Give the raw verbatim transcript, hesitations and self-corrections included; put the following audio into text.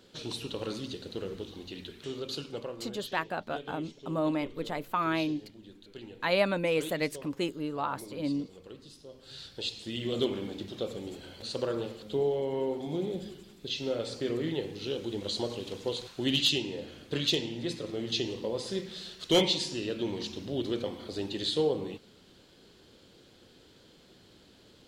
To just back up a, a, a moment, which I find, I am amazed that it's completely lost in начиная с первого июня уже будем рассматривать вопрос увеличения, привлечения инвесторов на увеличение полосы. В том числе, я думаю, что будут в этом заинтересованы.